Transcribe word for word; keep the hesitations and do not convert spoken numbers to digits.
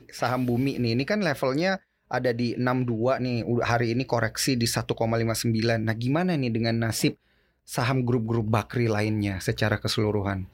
saham Bumi nih, ini kan levelnya ada di enam puluh dua nih, hari ini koreksi di satu koma lima sembilan. Nah gimana nih dengan nasib saham grup-grup Bakri lainnya secara keseluruhan?